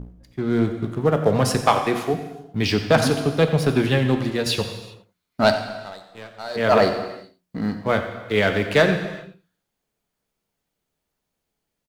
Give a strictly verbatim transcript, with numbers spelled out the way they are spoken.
que, que, que voilà, pour moi c'est par défaut, mais je perds ce truc-là quand ça devient une obligation. Ouais, et pareil. Avec, mmh. ouais, et avec elle,